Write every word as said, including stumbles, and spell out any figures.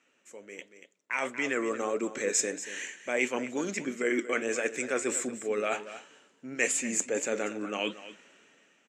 for me. I've been a Ronaldo person, but if I'm going to be very honest, I think as a footballer, Messi is better than Ronaldo.